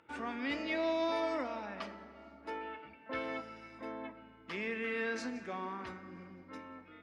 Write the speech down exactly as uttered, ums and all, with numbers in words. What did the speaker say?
from in your eyes. It isn't gone.